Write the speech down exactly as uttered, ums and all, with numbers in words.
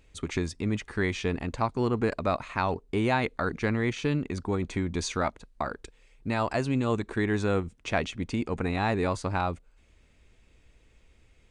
which is image creation, and talk a little bit about how A I art generation is going to disrupt art. Now, as we know, the creators of ChatGPT, OpenAI, they also have